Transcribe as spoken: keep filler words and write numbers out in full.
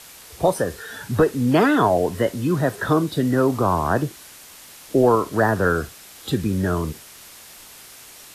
Paul says, but now that you have come to know God, or rather, to be known